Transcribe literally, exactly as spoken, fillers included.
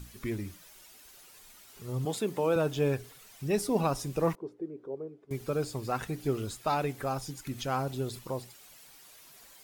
pili. Musím povedať, že nesúhlasím trošku s tými komentmi, ktoré som zachytil, že starý klasický Chargers proste